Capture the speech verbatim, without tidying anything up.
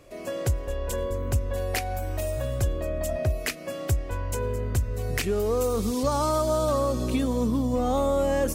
जो हुआ वो क्यों हुआ